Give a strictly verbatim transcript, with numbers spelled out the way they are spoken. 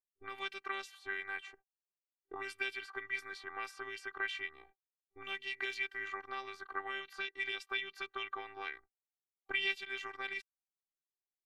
Но в этот раз все иначе. В издательском бизнесе массовые сокращения. Многие газеты и журналы закрываются или остаются только онлайн. Приятели-журналисты